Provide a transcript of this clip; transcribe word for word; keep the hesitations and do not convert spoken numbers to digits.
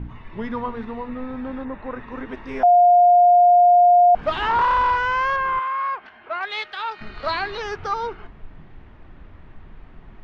Güey, no mames, no mames, no, no, no, no, no, corre, corre, vete. ¡Ah! ¡Raulito! ¡Raulito!